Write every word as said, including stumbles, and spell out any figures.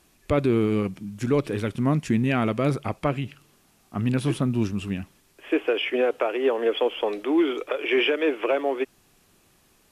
Pas de, du Lot exactement, tu es né à la base à Paris, en mille neuf cent soixante-douze, je me souviens. C'est ça, je suis né à Paris en mille neuf cent soixante-douze. J'ai jamais vraiment vécu